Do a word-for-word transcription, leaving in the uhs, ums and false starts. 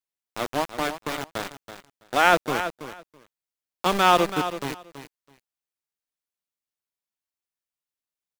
I want my friend back. Lazarus, come out of the tomb.